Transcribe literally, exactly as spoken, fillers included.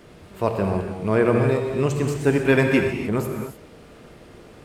Foarte mult. Noi români nu știm să sărim preventiv. Nu